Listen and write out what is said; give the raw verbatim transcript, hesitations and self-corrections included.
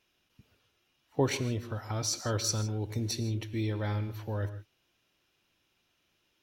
Fortunately for us, our son will continue to be around for a